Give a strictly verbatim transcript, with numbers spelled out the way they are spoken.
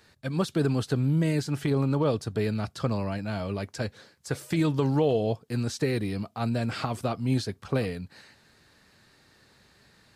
It must be the most amazing feeling in the world to be in that tunnel right now, like to to feel the roar in the stadium and then have that music playing.